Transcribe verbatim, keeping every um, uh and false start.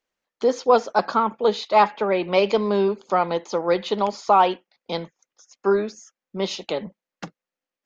This was accomplished after a mega move from its original site in Spruce, Michigan.